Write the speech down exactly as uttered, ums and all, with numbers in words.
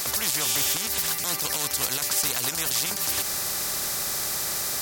plusieurs défis, entre autres l'accès à l'énergie.